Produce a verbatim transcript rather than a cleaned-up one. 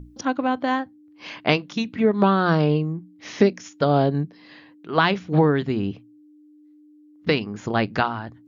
talk about that. And keep your mind fixed on life-worthy things like God.